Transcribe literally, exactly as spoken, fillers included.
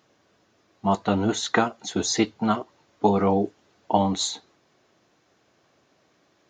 Matanuska-Susitna Borough owns